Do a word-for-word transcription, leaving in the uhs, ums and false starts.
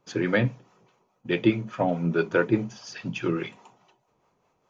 Cerements dating from the thirteenth century.